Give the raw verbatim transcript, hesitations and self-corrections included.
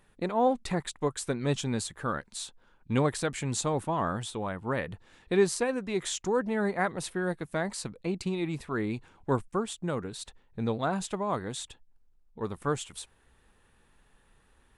In all textbooks that mention this occurrence, no exception so far, so I have read, it is said that the extraordinary atmospheric effects of eighteen eighty-three were first noticed in the last of August or the first of